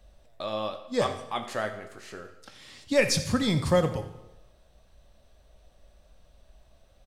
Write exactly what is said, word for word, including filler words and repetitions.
Uh, yeah. I'm, I'm tracking it for sure. Yeah, it's pretty incredible.